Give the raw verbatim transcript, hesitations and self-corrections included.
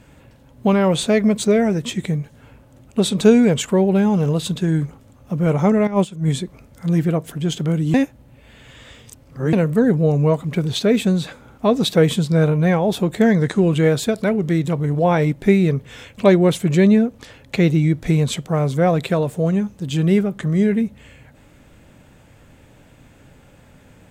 one-hour segments there that you can listen to and scroll down and listen to about one hundred hours of music. I leave it up for just about a year. And a very warm welcome to the stations, other stations that are now also carrying the Cool Jazz set. That would be W Y A P in Clay, West Virginia, K D U P in Surprise Valley, California, the Geneva Community